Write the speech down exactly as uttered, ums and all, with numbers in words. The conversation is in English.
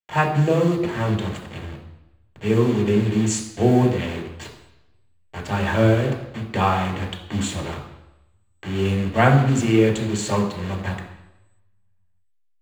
had no account of him till within these four days, that I heard he died at Bussorah, being brand vizier to the Sultan of that